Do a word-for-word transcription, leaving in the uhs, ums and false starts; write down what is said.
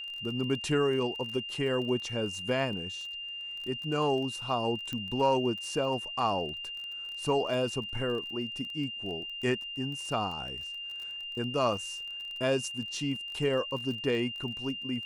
than the material of the care which has vanished. It knows how to blow itself out so as apparently to equal it in size, and thus, as the chief care of the day completely